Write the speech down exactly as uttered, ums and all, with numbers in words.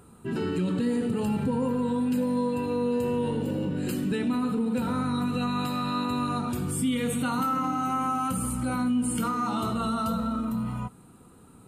Yo te propongo de madrugada, si estás cansada,